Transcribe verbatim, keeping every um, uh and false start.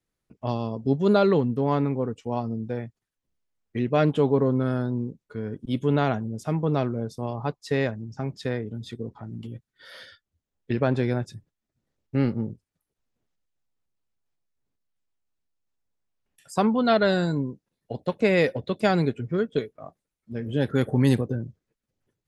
어, 무분할로 운동하는 거를 좋아하는데 일반적으로는 그 이 분할 아니면 삼 분할로 해서 하체 아니면 상체 이런 식으로 가는 게 일반적이긴 하지. 응, 응. 삼 분할은 어떻게, 어떻게 하는 게 좀 효율적일까? 네, 요즘에 그게 고민이거든.